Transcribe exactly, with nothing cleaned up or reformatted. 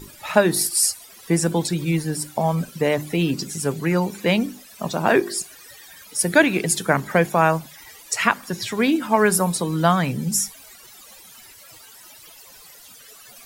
posts visible to users on their feed. This is a real thing, not a hoax. So go to your Instagram profile, tap the three horizontal lines